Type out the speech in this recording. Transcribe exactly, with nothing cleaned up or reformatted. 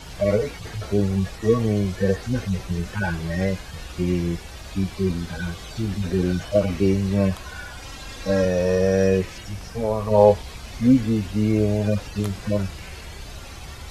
è funzione interessante in Italia, eh, che tipo al sud del Sardegna eh, ci sono figli di una